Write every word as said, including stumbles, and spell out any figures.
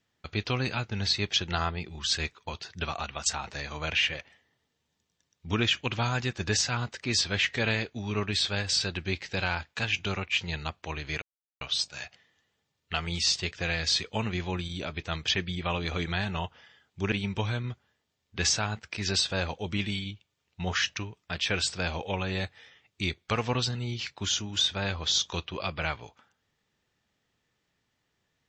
kapitoly a dnes je před námi úsek od dvacátého druhého verše. Budeš odvádět desátky z veškeré úrody své sedby, která každoročně na poli vyroste. Na místě, které si on vyvolí, aby tam přebývalo jeho jméno, bude jím Bohem desátky ze svého obilí, moštu a čerstvého oleje i prvorozených kusů svého skotu a bravu.